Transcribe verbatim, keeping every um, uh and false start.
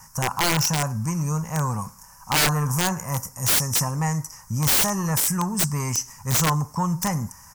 ta' għaxar biljun euro. Għal il-gvern qed essenzjalment jissellef flus biex iżomm kuntent